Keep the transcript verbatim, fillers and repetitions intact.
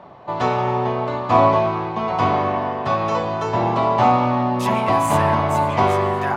J S Sounds Music.